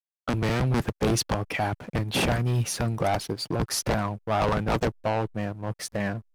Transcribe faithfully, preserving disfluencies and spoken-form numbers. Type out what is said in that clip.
A man with a baseball cap and shiny sunglasses looks down while another bald man looks down.